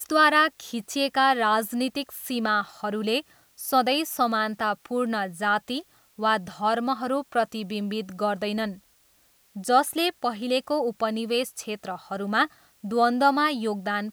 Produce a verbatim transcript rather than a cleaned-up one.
द्वारा खिचिएका राजनीतिक सीमाहरूले सधैँ समानतापूर्ण जाति वा धर्महरू प्रतिबिम्बित गर्दैनन्, जसले पहिलेको उपनिवेश क्षेत्रहरूमा द्वन्द्वमा योगदान